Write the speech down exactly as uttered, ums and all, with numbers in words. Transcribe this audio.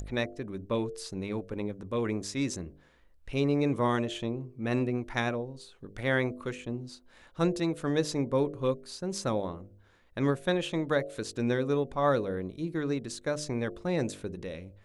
connected with boats and the opening of the boating season. Painting and varnishing, mending paddles, repairing cushions, hunting for missing boat hooks, and so on, and were finishing breakfast in their little parlor and eagerly discussing their plans for the day